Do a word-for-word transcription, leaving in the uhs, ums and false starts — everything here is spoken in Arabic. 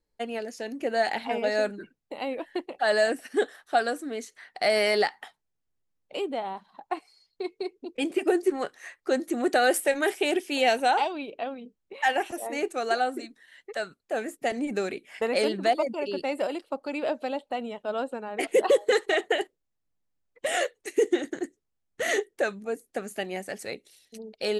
تاني علشان كده احنا ايوه عشان غيرنا. ايوه. خلاص. خلاص ماشي. آه لا. ايه ده؟ انت كنت م... كنت متوسمة خير فيها صح؟ قوي قوي انا يعني. حسيت والله العظيم. طب طب استني دوري. ده انا كنت البلد بفكر، كنت ال... عايزه اقولك فكري بقى في بلد تانية، خلاص انا عرفت. طب بص، طب استني هسأل سؤال.